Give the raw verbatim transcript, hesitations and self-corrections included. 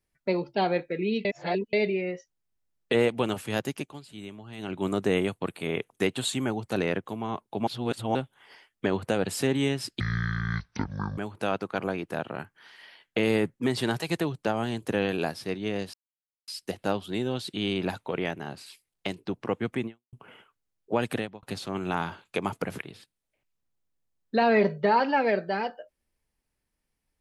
¿Te gusta ver películas, series? Eh, bueno, fíjate que coincidimos en algunos de ellos porque de hecho sí me gusta leer como, como sube eso, me gusta ver series y me gustaba tocar la guitarra. Eh, mencionaste que te gustaban entre las series de Estados Unidos y las coreanas. En tu propia opinión, ¿cuál crees vos que son las que más preferís? La verdad, la verdad,